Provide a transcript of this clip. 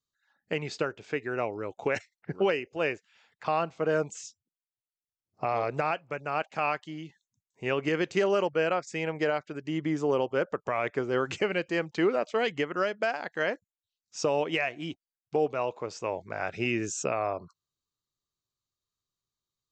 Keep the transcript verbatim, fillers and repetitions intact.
And you start to figure it out real quick. Right. The way he plays. Confidence, uh, not but not cocky. He'll give it to you a little bit. I've seen him get after the D Bs a little bit, but probably because they were giving it to him too. That's right. Give it right back, right? So, yeah, he, Bo Belquist, though, Matt, he's um,